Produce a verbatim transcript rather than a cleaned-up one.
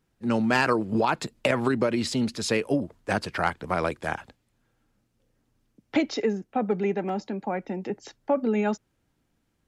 no matter what, everybody seems to say, oh, that's attractive. I like that. Pitch is probably the most important. It's probably also